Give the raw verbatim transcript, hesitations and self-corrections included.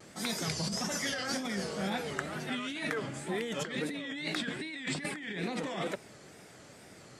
Три, четыре, четыре, четыре. Ну что?